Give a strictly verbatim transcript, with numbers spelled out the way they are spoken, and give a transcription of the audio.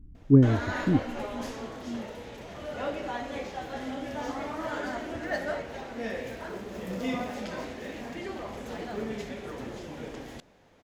Where is the sheep?